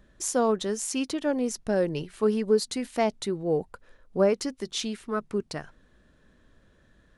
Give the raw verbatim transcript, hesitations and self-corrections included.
Soldiers seated on his pony, for he was too fat to walk, waited the chief Maputa.